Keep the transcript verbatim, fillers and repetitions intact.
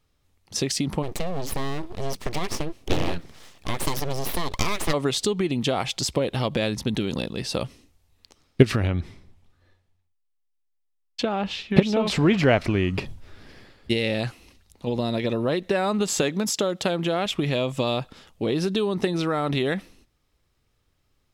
sixteen point two is uh, his projection. Yeah. Alex Hudson was his third. Alex, however, still beating Josh despite how bad he's been doing lately. So good for him. Josh, you're Hidden so... Oaks Redraft League. Yeah. Hold on, I got to write down the segment start time, Josh. We have uh, ways of doing things around here.